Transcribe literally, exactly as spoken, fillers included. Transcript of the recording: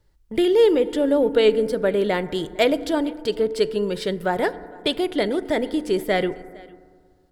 ఢిల్లీ మెట్రోలో ఉపయోగించబడేలాంటి electronic ticket checking machine ద్వారా టికెట్లను తనిఖీ చేశారు.